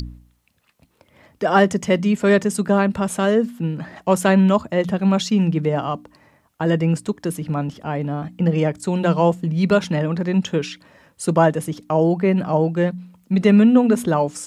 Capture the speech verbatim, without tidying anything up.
Der alte Teddy feuerte sogar ein paar Salven aus seinem noch älteren Maschinengewehr ab. Allerdings duckte sich manch einer, in Reaktion darauf lieber schnell unter den Tisch, sobald er sich Auge in Auge mit der Mündung des Laufs